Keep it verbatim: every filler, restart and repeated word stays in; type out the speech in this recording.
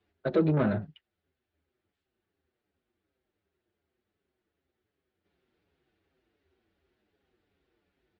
Atau gimana?